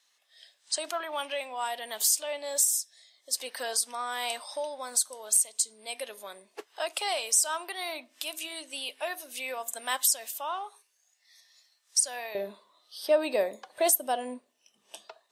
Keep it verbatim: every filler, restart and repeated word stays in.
So you're probably wondering why I don't have slowness. It's because my Hall one score was set to negative one. Okay, so I'm going to give you the overview of the map so far. So, here we go. Press the button.